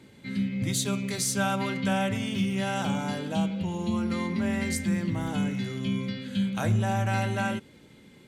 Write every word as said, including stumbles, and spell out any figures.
Dixo que xa voltaría alá polo mes de maio. Ai, la, la, la.